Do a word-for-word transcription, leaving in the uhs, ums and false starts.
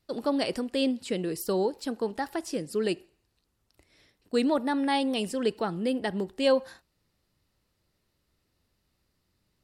dụng công nghệ thông tin, chuyển đổi số trong công tác phát triển du lịch. Quý một năm nay, ngành du lịch Quảng Ninh đặt mục tiêu